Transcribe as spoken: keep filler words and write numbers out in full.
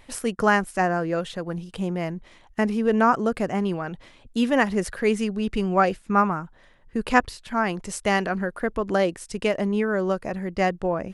scarcely glanced at Alyosha when he came in, and he would not look at anyone, even at his crazy weeping wife, Mama, who kept trying to stand on her crippled legs to get a nearer look at her dead boy.